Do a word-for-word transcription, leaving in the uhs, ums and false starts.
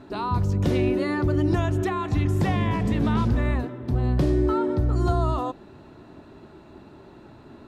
Intoxicated with a nostalgic scent in my bed.